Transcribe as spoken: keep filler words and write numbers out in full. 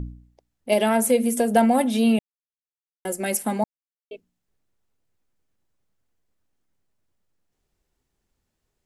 Eram as revistas da modinha, as mais famosas.